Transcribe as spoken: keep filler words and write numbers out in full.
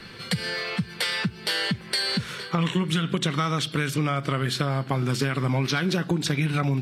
El Club Gel Puigcerdà, després d'una travessa pel desert de molts anys, ha aconseguit remuntar